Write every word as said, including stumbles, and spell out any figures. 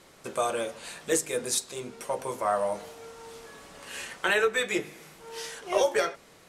about it. Let's get this thing proper viral. And hello baby, yeah. I hope you're